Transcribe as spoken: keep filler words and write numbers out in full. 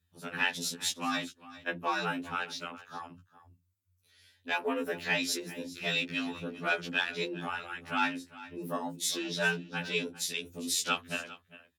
don't know how to subscribe at byline times dot com. Now, one of the cases that Kelly Bjork wrote about in Byline Times involved Susan Mattiuzzi from Stockholm,